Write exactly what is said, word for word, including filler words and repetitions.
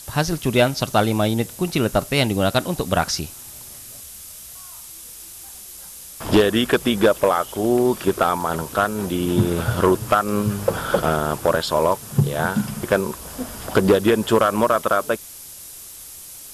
hasil curian serta lima unit kunci letter T yang digunakan untuk beraksi. Jadi ketiga pelaku kita amankan di rutan uh, Polres Solok ya. Kan kejadian curanmor rata-rata